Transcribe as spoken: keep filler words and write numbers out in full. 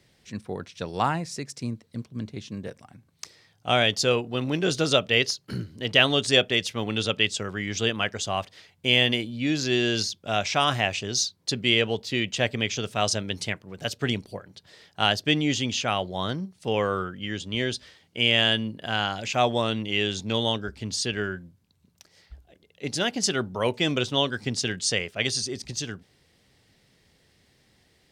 for its July sixteenth implementation deadline. All right, so when Windows does updates, it downloads the updates from a Windows Update server, usually at Microsoft, and it uses uh, S H A hashes to be able to check and make sure the files haven't been tampered with. That's pretty important. Uh, it's been using S H A one for years and years, and uh, S H A one is no longer considered, it's not considered broken, but it's no longer considered safe. I guess it's, it's considered